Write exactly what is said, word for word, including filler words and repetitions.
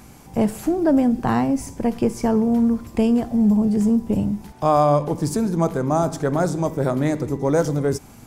é, fundamentais para que esse aluno tenha um bom desempenho. A oficina de matemática é mais uma ferramenta que o Colégio Universitário